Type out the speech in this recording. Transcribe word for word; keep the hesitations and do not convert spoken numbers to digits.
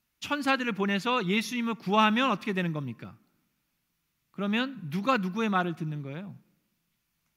천사들을 보내서 예수님을 구하면 어떻게 되는 겁니까? 그러면 누가 누구의 말을 듣는 거예요?